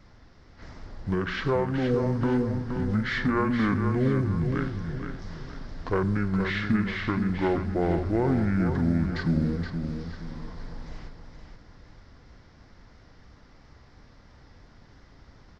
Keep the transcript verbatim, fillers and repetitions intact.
lasciando విషయాలెన్నో కానీ విశేషంగా బాబా ఈరోజు